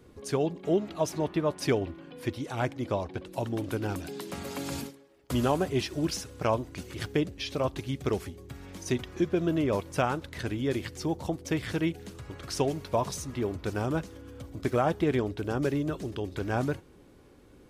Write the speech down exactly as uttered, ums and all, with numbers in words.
und als Motivation für die eigene Arbeit am Unternehmen. Mein Name ist Urs Brandl. Ich bin Strategieprofi. Seit über einem Jahrzehnt kreiere ich zukunftssichere und gesund wachsende Unternehmen und begleite ihre Unternehmerinnen und Unternehmer